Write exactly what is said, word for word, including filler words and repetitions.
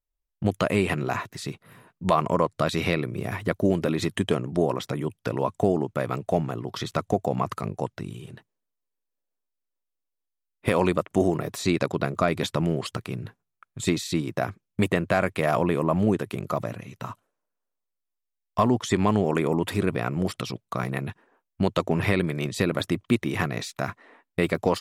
Mutta ei hän lähtisi, vaan odottaisi Helmiä ja kuuntelisi tytön vuolosta juttelua koulupäivän kommelluksista koko matkan kotiin. He olivat puhuneet siitä kuten kaikesta muustakin, siis siitä, miten tärkeää oli olla muitakin kavereita. Aluksi Manu oli ollut hirveän mustasukkainen, mutta kun Helmi niin selvästi piti hänestä, eikä koskaan